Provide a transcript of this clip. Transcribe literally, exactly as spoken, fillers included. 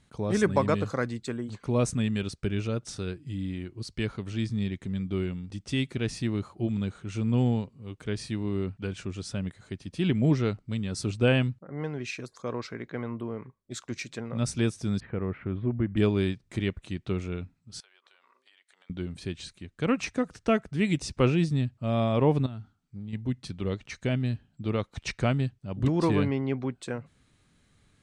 Классно Или богатых ими, родителей. Классно ими распоряжаться, и успехов в жизни рекомендуем. Детей красивых, умных, жену красивую, дальше уже сами как хотите. Или мужа, мы не осуждаем. Обмен веществ хороший рекомендуем, исключительно. Наследственность хорошая, зубы белые, крепкие тоже советуем и рекомендуем всячески. Короче, как-то так, двигайтесь по жизни а, ровно, не будьте дурачками, дурачками, а будьте... Дуровыми не будьте.